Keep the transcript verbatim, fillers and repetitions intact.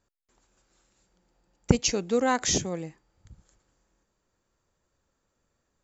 ты че дурак шоли